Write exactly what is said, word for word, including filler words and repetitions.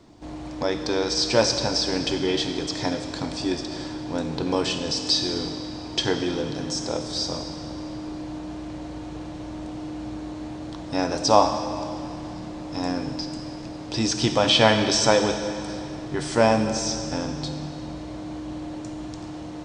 Like the stress tensor integration gets kind of confused when the motion is too turbulent and stuff, so yeah, that's all. And please keep on sharing the site with your friends, and